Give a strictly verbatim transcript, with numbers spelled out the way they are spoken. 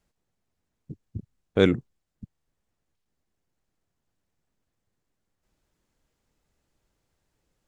حلو.